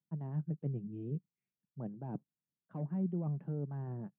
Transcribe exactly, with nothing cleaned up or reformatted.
อะนะมันเป็นอย่างนี้เหมือนแบบเขาให้ดวงเธอมา